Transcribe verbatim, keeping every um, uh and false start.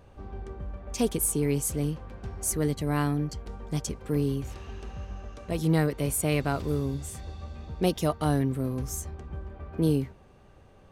Take it seriously, swill it around, let it breathe. But you know what they say about rules. Make your own rules. New.